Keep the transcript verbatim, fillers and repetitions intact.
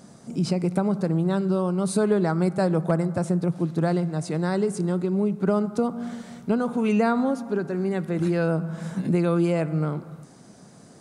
Y ya que estamos terminando no solo la meta de los cuarenta centros culturales nacionales, sino que muy pronto no nos jubilamos, pero termina el periodo de gobierno.